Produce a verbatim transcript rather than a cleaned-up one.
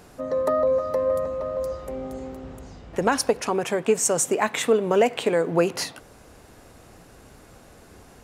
The mass spectrometer gives us the actual molecular weight